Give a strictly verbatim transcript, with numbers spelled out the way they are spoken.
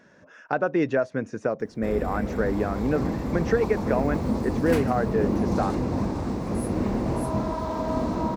I thought the adjustments the Celtics made on Trae Young, you know, when Trae gets going, it's really hard to, to stop him.